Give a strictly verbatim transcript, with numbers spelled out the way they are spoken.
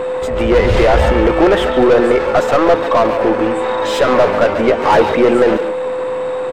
दिया इतिहास Nicholas Pooran ने असंभव काम को भी संभव कर दिया। आईपीएल में